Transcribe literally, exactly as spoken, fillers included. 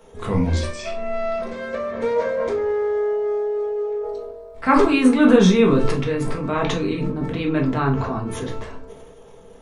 Komoziti. Kako izgleda život jazz trubača i, na primjer, dan koncerta?